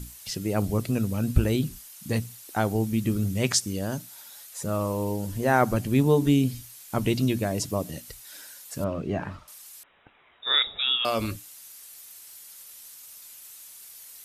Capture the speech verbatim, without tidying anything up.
Actually, I'm working on one play that I will be doing next year. So yeah, but we will be updating you guys about that. So yeah. Um.